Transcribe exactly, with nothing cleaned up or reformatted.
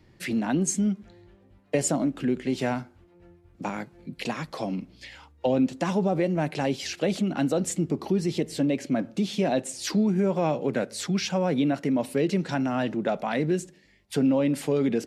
Finanzen besser und glücklicher klarkommen. Und darüber werden wir gleich sprechen. Ansonsten begrüße ich jetzt zunächst mal dich hier als Zuhörer oder Zuschauer, je nachdem auf welchem Kanal du dabei bist, zur neuen Folge des